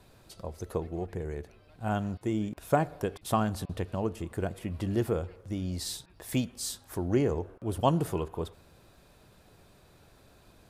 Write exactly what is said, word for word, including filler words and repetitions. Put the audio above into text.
of the Cold War period. And the fact that science and technology could actually deliver these feats for real was wonderful, of course.